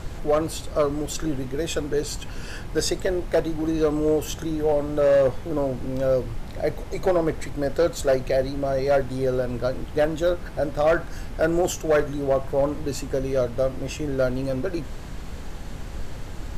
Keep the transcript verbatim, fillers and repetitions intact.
Ones are mostly regression based. The second categories are mostly on uh, you know uh, econometric methods like ARIMA, A R D L and Ganjar. And third and most widely worked on basically are the machine learning and the deep